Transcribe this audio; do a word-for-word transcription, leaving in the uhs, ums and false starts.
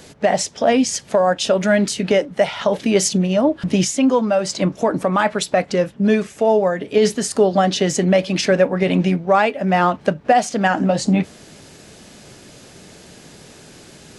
best place for our children to get the healthiest meal. The single most important, from my perspective, move forward is the school lunches and making sure that we're getting the right amount, the best amount, and the most nutritious